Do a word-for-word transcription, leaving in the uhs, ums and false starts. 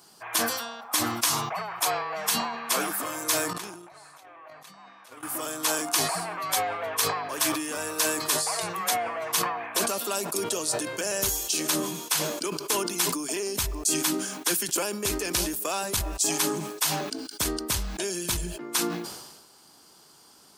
Why you fine like this? Why you fine like this? Why you the eye like this? Butterfly go just the bet you. Nobody go hate you. If you try make them they fight you. Hey.